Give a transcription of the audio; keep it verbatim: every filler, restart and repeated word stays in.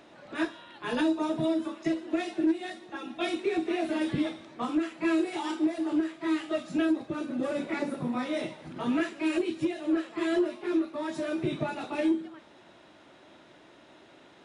à lâu bao bồn phục chất quét nia tầm bay tiêm tiêm lại thiệp bấm nát ca này ọt lên bấm nát ca đôi năm một phần của đôi ca của máy ấy bấm nát ca này chia bấm nát ca nơi cam mà có cho năm tỷ phần là bay